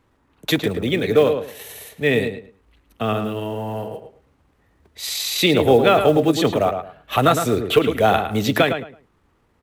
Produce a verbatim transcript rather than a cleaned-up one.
チュッてのもできるんだけど、ね、あの C の方がホームポジションから離す距離が短い。